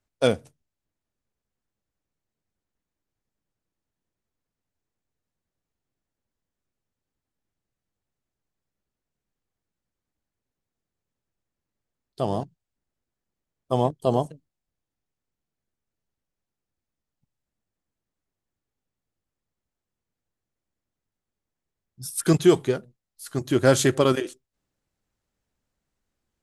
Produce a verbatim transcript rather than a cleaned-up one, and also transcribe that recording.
Evet. Tamam. Tamam. Tamam. Sıkıntı yok ya. Sıkıntı yok. Her şey para değil.